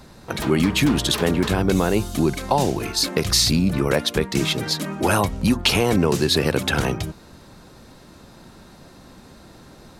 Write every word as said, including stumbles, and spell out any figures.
Where you choose to spend your time and money would always exceed your expectations. Well, you can know this ahead of time.